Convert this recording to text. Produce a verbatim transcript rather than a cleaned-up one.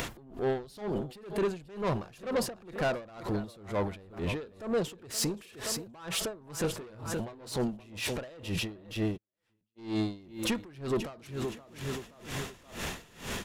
ou, são diretrizes bem normais. Para você aplicar oráculo nos seus jogos de R P G, também é super simples. Sim, basta você ter uma noção de spread, de, de, de tipos de resultados, resultados, resultados.